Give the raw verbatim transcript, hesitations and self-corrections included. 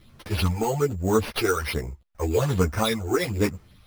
is a moment worth cherishing, a one-of-a-kind ring that